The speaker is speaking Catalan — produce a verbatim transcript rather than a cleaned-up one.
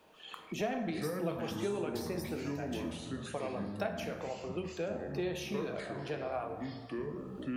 Ja hem vist la qüestió de l'extens d'habitatge, però l'habitatge com a producte té eixida en general.